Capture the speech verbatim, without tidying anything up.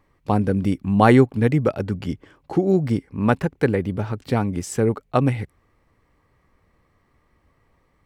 ꯄꯥꯟꯗꯝꯗꯤ ꯃꯥꯌꯣꯛꯅꯔꯤꯕ ꯑꯗꯨꯒꯤ ꯈꯨꯎꯒꯤ ꯃꯊꯛꯇ ꯂꯩꯔꯤꯕ ꯍꯛꯆꯥꯡꯒꯤ ꯁꯔꯨꯛ ꯑꯃꯍꯦꯛ